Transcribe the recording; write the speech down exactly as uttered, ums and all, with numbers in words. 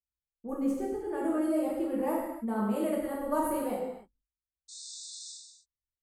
உன் இஷ்டத்துக்கு நடுவழியில இறக்கி விடுற, நான் மேலிடத்துல புகார் செய்வேன்.